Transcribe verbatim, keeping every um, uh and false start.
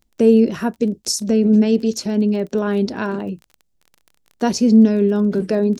they have been, they may be turning a blind eye. That is no longer going